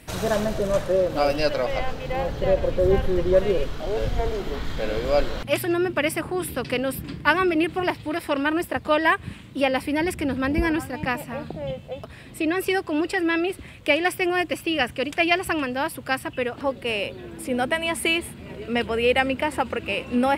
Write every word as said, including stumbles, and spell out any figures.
Sinceramente no sé. No ha venido a trabajar. No sé, porque hoy es día libre. Pero igual. Eso no me parece justo, que nos hagan venir por las puras, formar nuestra cola y a las finales que nos manden a nuestra casa. Si no han sido con muchas mamis, que ahí las tengo de testigas, que ahorita ya las han mandado a su casa, pero ojo que si no tenía C I S, me podía ir a mi casa porque no